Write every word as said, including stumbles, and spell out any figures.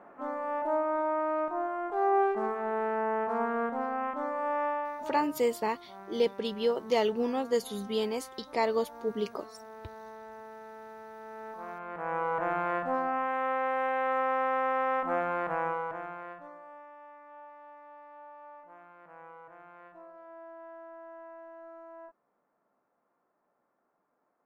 francesa le privió de algunos de sus bienes y cargos públicos.